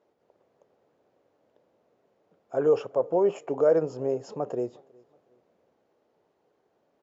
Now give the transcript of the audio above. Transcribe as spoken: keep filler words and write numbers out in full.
алеша попович тугарин змей смотреть